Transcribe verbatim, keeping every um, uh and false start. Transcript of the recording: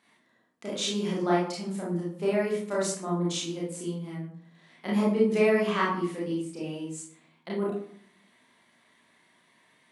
that she had liked him from the very first moment she had seen him, and had been very happy for these days, and would